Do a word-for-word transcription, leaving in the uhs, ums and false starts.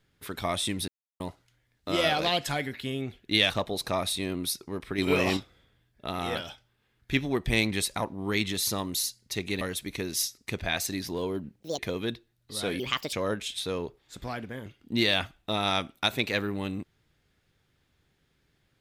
for costumes. In uh, yeah, a like, lot of Tiger King. Yeah, couples costumes were pretty lame. Uh, yeah. People were paying just outrageous sums to get ours because capacity's lowered via COVID. Right. So you have to charge. So supply demand. Yeah. Uh, I think everyone